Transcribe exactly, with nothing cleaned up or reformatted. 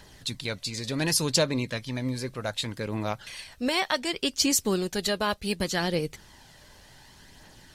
चूंकि अब चीजें जो मैंने सोचा भी नहीं था कि मैं म्यूजिक प्रोडक्शन करूंगा। मैं अगर एक चीज बोलूं तो जब आप ये बजा रहे थे